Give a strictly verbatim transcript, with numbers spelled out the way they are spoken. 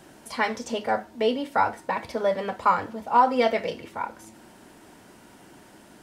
It's time to take our baby frogs back to live in the pond with all the other baby frogs.